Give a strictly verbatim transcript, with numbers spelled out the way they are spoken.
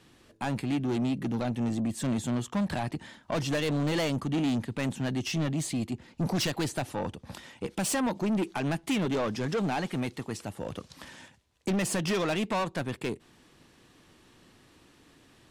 Anche lì due MiG durante un'esibizione sono scontrati. Oggi daremo un elenco di link, penso una decina di siti in cui c'è questa foto. E passiamo quindi al mattino di oggi, al giornale che mette questa foto. Il Messaggero la riporta perché